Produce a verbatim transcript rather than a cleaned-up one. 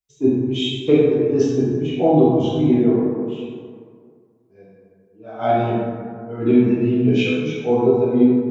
Test edilmiş, tek tek test edilmiş on dokuzunun yeri oradadır. Eee, yani öyle bir deneyim yaşamış. Orada tabii